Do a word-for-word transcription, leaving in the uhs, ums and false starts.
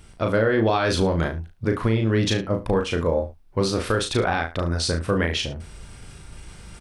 A very wise woman, the Queen Regent of Portugal, was the first to act on this information.